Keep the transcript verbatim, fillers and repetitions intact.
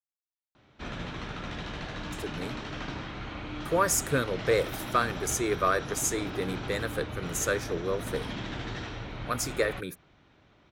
Me. Twice Colonel Beth phoned to see if I had received any benefit from the social welfare. Once he gave me